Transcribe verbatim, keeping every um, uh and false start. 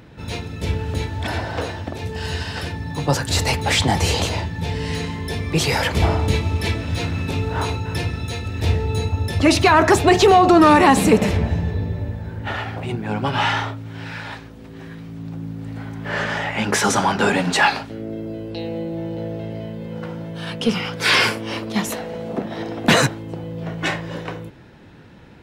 Bu balıkçı tek başına değil. Biliyorum. Keşke arkasında kim olduğunu öğrenseydin. Bilmiyorum ama en kısa zamanda öğreneceğim. Gel. Gel sen.